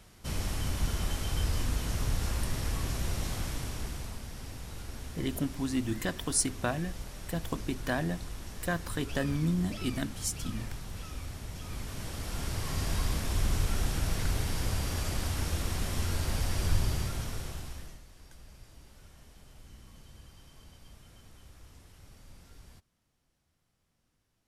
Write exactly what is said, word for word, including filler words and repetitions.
Elle est composée de quatre sépales, quatre pétales, quatre étamines et d'un pistil.